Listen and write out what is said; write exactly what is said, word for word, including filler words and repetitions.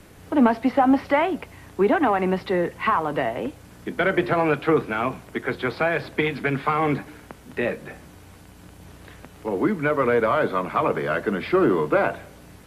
Well, there must be some mistake. We don't know any Mister Halliday. You'd better be telling the truth now, because Josiah Speed's been found dead. Well, we've never laid eyes on Halliday, I can assure you of that.